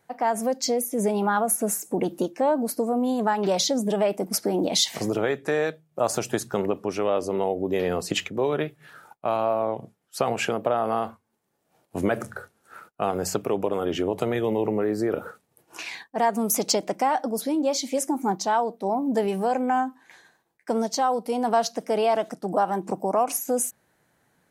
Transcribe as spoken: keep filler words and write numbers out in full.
Казва, че се занимава с политика. Гостува ми Иван Гешев. Здравейте, господин Гешев. Здравейте. Аз също искам да пожелая за много години на всички българи. А, само ще направя една вметка. А, не са преобърнали живота ми и го нормализирах. Радвам се, че е така. Господин Гешев, искам в началото да ви върна към началото и на вашата кариера като главен прокурор с